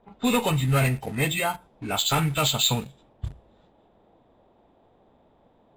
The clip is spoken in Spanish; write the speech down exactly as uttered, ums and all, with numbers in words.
pudo continuar en comedia La Santa Sazón.